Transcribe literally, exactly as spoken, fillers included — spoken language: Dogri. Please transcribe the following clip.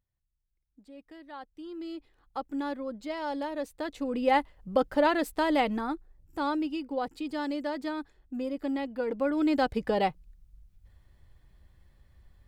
जेकर रातीं में अपना रोजै आह्‌ला रस्ता छोड़ियै बक्खरा रस्ता लैन्नां तां मिगी गोआची जाने दा जां मेरे कन्नै गड़बड़ होने दा फिकर ऐ।